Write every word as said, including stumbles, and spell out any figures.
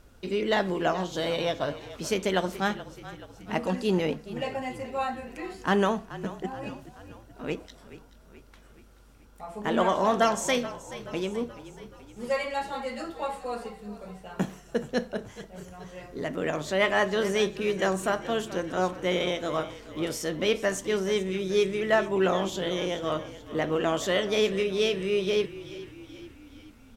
J'ai vu la boulangère, puis c'était le refrain à continuer. Vous la connaissez pas un peu plus? Ah non. Ah non. Oui. Oui. Alors on dansait, voyez-vous. Vous allez me la chanter deux ou trois fois, c'est tout, comme ça. La boulangère a deux écus dans sa poche de dentaire. Yo se bé parce que j'ai vu, j'ai vu la boulangère. La boulangère, j'ai vu, j'ai vu, j'ai vu.